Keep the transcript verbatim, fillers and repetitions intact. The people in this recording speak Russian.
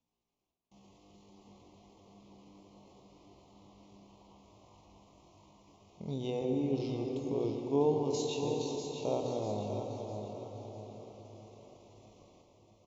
Я вижу твой голос, часть вторая.